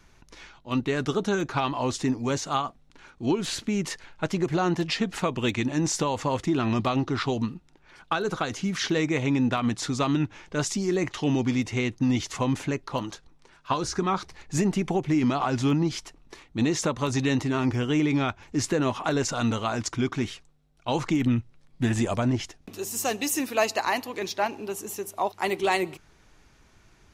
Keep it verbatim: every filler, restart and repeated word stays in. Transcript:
Und der dritte kam aus den U S A. Wolfspeed hat die geplante Chipfabrik in Ensdorf auf die lange Bank geschoben. Alle drei Tiefschläge hängen damit zusammen, dass die Elektromobilität nicht vom Fleck kommt. Hausgemacht sind die Probleme also nicht. Ministerpräsidentin Anke Rehlinger ist dennoch alles andere als glücklich. Aufgeben will sie aber nicht. Es ist ein bisschen vielleicht der Eindruck entstanden, das ist jetzt auch eine kleine